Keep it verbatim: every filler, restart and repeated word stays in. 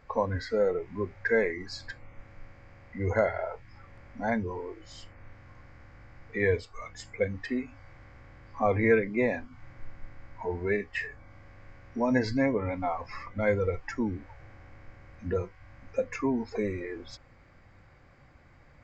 connoisseur of good taste, you have mangoes. Here's God's plenty, or here again, of which one is never enough, neither are two. The, the truth is,